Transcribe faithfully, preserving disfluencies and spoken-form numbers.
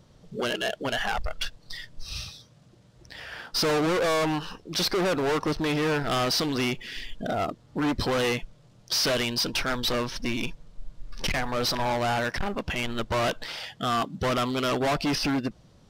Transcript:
when it when it happened. So we're, um, just go ahead and work with me here. Uh, some of the uh, replay settings in terms of the cameras and all that are kind of a pain in the butt, uh, but I'm going to walk you through the